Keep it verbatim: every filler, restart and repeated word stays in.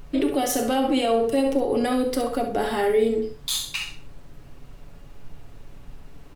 Ni kwa sababu ya upepo unaotoka baharini.